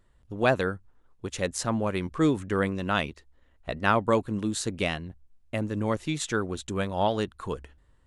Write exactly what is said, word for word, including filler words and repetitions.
The weather, which had somewhat improved during the night, had now broken loose again, and the northeaster was doing all it could.